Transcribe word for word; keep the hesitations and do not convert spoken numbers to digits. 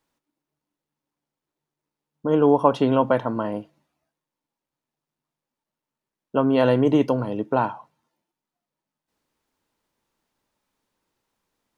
ไม่รู้เขาทิ้งเราไปทำไม เรามีอะไรไม่ดีตรงไหนหรือเปล่า